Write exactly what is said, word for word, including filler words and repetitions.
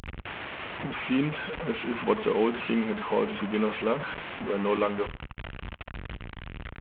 It seemed as if what the old king had called beginner's luck were no longer